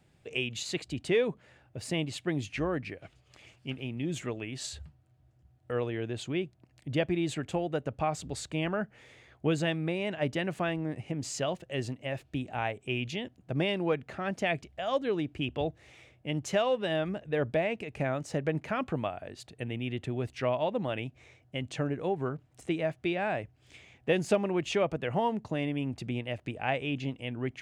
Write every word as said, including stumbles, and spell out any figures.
age sixty-two, of Sandy Springs, Georgia. In a news release earlier this week, deputies were told that the possible scammer was a man identifying himself as an F B I agent. The man would contact elderly people and tell them their bank accounts had been compromised and they needed to withdraw all the money and turn it over to the F B I. Then someone would show up at their home claiming to be an F B I agent and re-